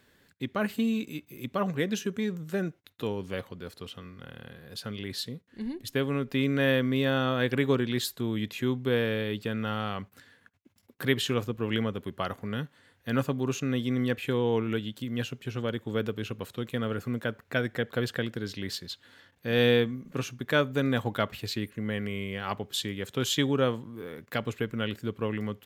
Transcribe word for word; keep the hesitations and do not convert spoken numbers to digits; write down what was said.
Υπάρχει, υπάρχουν creators οι οποίοι δεν το δέχονται αυτό σαν, σαν λύση. Mm-hmm. Πιστεύουν ότι είναι μια γρήγορη λύση του YouTube ε, για να κρύψει όλα αυτά τα προβλήματα που υπάρχουν. Ενώ θα μπορούσε να γίνει μια πιο λογική, μια πιο σοβαρή κουβέντα πίσω από αυτό και να βρεθούν κά, κά, κά, κάποιες καλύτερες λύσεις. Ε, προσωπικά δεν έχω κάποια συγκεκριμένη άποψη γι' αυτό. Σίγουρα ε, κάπως πρέπει να λυθεί το πρόβλημα του